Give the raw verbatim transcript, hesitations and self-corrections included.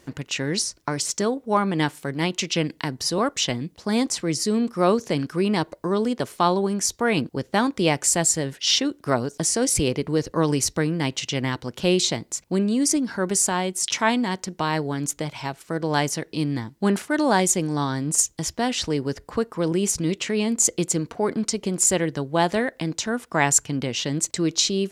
temperatures are still warm enough for nitrogen absorption, plants resume growth and green up early the following spring without the excessive shoot growth associated with early spring nitrogen applications. When using herbicides, try not to buy ones that have fertilizer in them. When fertilizing lawns, especially with quick-release nutrients, it's important to consider the weather and turf grass conditions to achieve